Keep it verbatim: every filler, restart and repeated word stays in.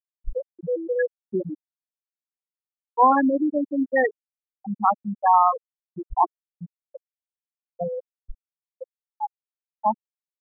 Or maybe they think that I'm talking about the